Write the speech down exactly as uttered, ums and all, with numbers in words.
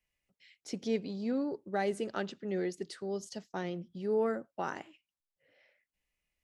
to give you rising entrepreneurs the tools to find your why.